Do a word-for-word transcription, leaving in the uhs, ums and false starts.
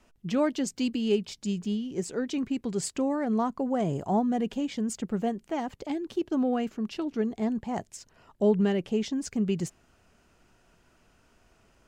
Georgia's D B H D D is urging people to store and lock away all medications to prevent theft and keep them away from children and pets. Old medications can be dis-